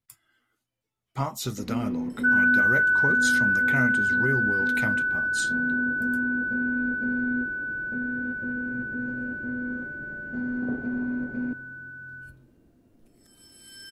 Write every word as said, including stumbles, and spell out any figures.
Parts of the dialogue are direct quotes from the characters' real-world counterparts.